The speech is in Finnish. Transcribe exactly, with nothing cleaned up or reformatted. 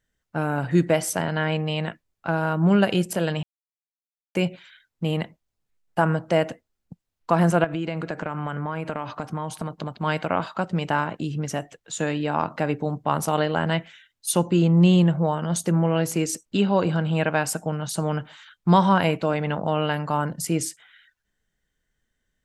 äh, hypessä ja näin, niin äh, mulle itselleni niin tämmöitteet kaksisataaviisikymmentä gramman maitorahkat, maustamattomat maitorahkat, mitä ihmiset söi ja kävi pumppaan salilla ja näin, sopii niin huonosti. Mulla oli siis iho ihan hirveässä kunnossa, mun maha ei toiminut ollenkaan. Siis